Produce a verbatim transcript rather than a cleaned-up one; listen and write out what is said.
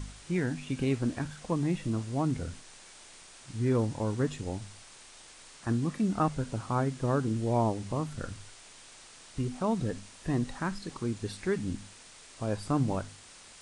Here she gave an exclamation of wonder, real or ritual, and looking up at the high garden wall above her, beheld it fantastically bestridden by a somewhat